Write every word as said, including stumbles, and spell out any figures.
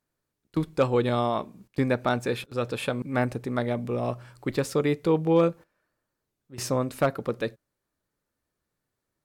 tudta, hogy a tündepáncélzata sem mentheti meg ebből a kutyaszorítóból, viszont felkapott egy